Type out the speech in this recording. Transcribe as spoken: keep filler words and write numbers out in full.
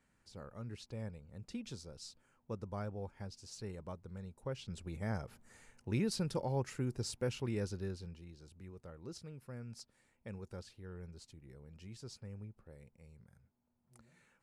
our understanding and teaches us what the Bible has to say about the many questions we have. Lead us into all truth, especially as it is in Jesus. Be with our listening friends and with us here in the studio. In Jesus' name we pray, amen. Amen.